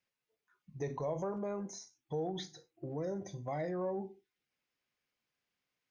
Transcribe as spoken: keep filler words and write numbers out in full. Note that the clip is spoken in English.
The government's post went viral.